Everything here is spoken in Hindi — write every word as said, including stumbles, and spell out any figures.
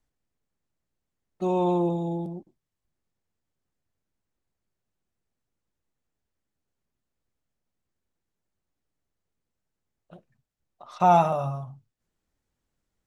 तो हाँ हाँ हाँ।